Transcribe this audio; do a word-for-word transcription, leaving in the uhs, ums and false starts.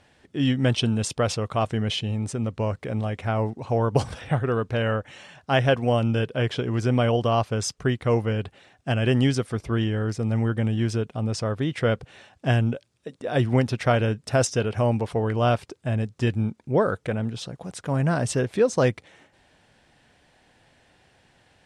You mentioned Nespresso coffee machines in the book and like how horrible they are to repair. I had one that actually, it was in my old office pre-COVID, and I didn't use it for three years. And then we were going to use it on this R V trip. And I went to try to test it at home before we left, and it didn't work. And I'm just like, what's going on? I said, it feels like